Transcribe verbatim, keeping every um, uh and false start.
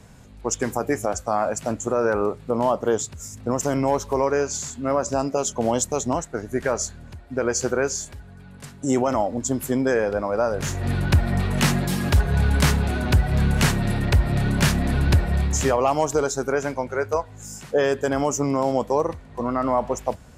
pues que enfatiza esta, esta anchura del, del nuevo A tres. Tenemos también nuevos colores, nuevas llantas como estas, ¿no? Específicas del ese tres y bueno, un sinfín de, de novedades. Si hablamos del ese tres en concreto, eh, tenemos un nuevo motor con una nueva puesta